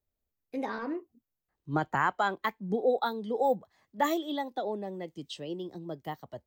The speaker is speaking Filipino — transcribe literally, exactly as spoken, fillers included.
And um? Matapang at buo ang loob dahil ilang taon nang nagtitraining ang magkakapatid.